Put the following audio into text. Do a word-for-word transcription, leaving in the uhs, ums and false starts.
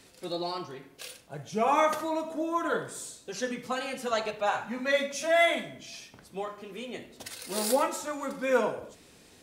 For the laundry. A jar full of quarters. There should be plenty until I get back. You make change. It's more convenient. We're once or we're billed.